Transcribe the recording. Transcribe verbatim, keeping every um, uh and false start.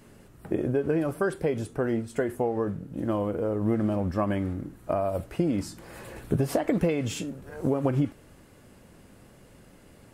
The, the, you know, the first page is pretty straightforward, you know, uh, rudimental drumming uh, piece. But the second page, when, when he